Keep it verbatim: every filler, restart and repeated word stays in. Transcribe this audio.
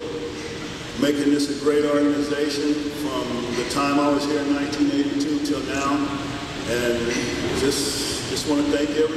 making this a great organization from the time I was here in nineteen eighty-two till now, and just just want to thank everyone.